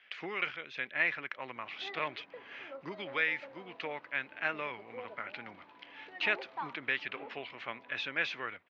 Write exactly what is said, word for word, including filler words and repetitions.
Het vorige zijn eigenlijk allemaal gestrand. Google Wave, Google Talk en Allo, om er een paar te noemen. Chat moet een beetje de opvolger van sms worden.